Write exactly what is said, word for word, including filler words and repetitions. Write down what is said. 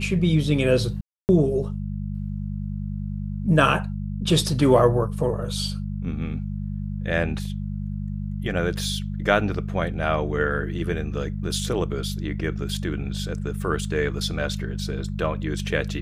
should be using it as a tool, not just to do our work for us. Mm-hmm. And, you know, it's gotten to the point now where even in the, the syllabus that you give the students at the first day of the semester, it says, don't use ChatGPT.